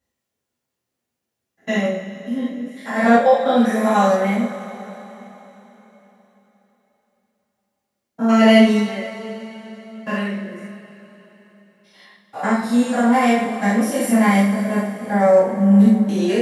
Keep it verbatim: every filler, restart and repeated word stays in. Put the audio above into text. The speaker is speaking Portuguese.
É. Acaba poupando uma hora, né. Amarelinha. Maravilhoso. Aqui tá na época, não sei se é na época para para o mundo inteiro